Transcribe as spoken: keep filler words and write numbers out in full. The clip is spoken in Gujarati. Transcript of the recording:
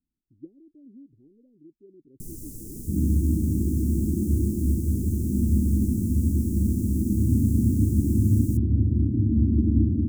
જ્યારે પણ હું ભાંગડા નૃત્યની પ્રસ્તુતિ